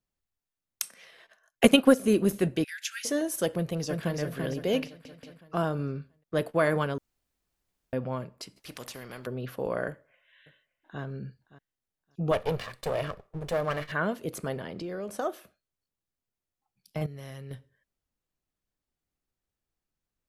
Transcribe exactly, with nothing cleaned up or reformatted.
I think with the with the bigger choices, like when things are kind of really big, um, like where I want to, I want to, people to remember me for, um, what impact do I ha- do I want to have? It's my ninety year old self, and then